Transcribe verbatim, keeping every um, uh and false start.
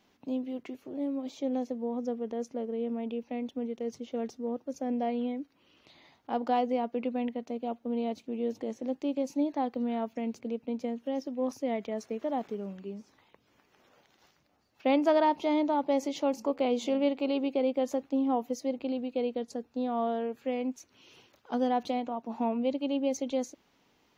इतनी ब्यूटीफुल है माशाल्लाह से, बहुत ज़बरदस्त लग रही है माय डियर फ्रेंड्स। मुझे तो ऐसी शर्ट्स बहुत पसंद आई हैं। अब गाइस यहाँ पे डिपेंड करता है कि आपको मेरी आज की वीडियोस कैसे लगती है कैसे नहीं, ताकि मैं आप फ्रेंड्स के लिए अपने चैनल पर ऐसे बहुत से आइडियाज़ लेकर आती रहूँगी। फ्रेंड्स अगर आप चाहें तो आप ऐसे शर्ट्स को कैजुअल वेयर के लिए भी कैरी कर सकती हैं, ऑफिस वेयर के लिए भी कैरी कर सकती हैं, और फ्रेंड्स अगर आप चाहें तो आप होम वेयर के लिए भी ऐसे ड्रेस